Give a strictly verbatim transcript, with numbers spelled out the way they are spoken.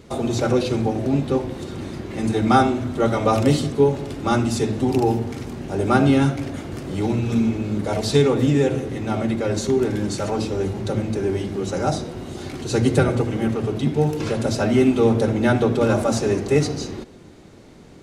Un desarrollo en conjunto entre el MAN Truck and Bus México, MAN Diesel Turbo Alemania y un carrocero líder en América del Sur en el desarrollo de, justamente de vehículos a gas. Entonces aquí está nuestro primer prototipo, que ya está saliendo, terminando toda la fase de tests.